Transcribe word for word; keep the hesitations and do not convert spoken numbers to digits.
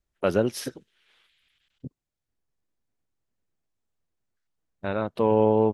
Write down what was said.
Puzzles, है ना? तो